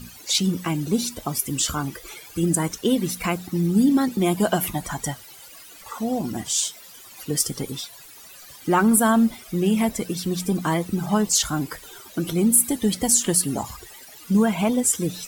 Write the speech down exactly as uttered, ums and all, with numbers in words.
schien ein Licht aus dem Schrank, den seit Ewigkeiten niemand mehr geöffnet hatte. »Komisch«, flüsterte ich. Langsam näherte ich mich dem alten Holzschrank und linste durch das Schlüsselloch. Nur helles Licht,